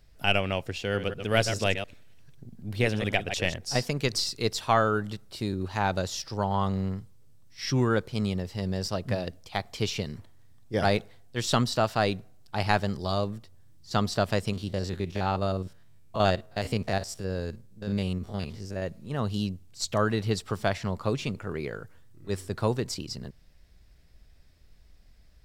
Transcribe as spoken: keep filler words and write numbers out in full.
I don't know for sure, but the rest is like he hasn't really got the chance. I think it's it's hard to have a strong, sure opinion of him as like a tactician, yeah. right? There's some stuff I, I haven't loved, some stuff I think he does a good job of, but I think that's the, the main point is that, you know, he started his professional coaching career with the COVID season.